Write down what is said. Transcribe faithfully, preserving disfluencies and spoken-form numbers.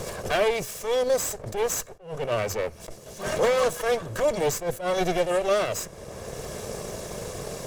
a thermos disc organizer. Well, thank goodness they're finally together at last.